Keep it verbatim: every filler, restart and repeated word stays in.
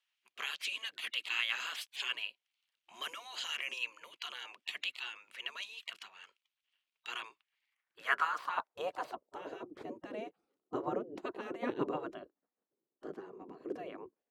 प्राचीनघटिकायाः स्थाने मनोहारिणीं नूतनां घटिकां विनिमयीकृतवान्। परं यदा सा एकसप्ताहाभ्यन्तरे अवरुद्धकार्या अभवत् तदा मम हृदयं